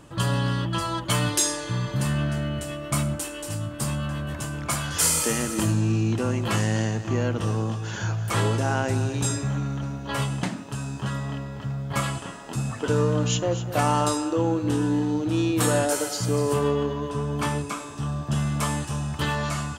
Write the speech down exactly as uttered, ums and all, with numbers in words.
Te miro y me pierdo por ahí, proyectando un universo.